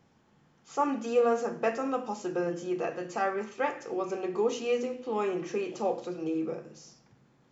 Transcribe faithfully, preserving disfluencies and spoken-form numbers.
Some dealers have bet on the possibility that the tariff threat was a negotiating ploy in trade talks with neighbours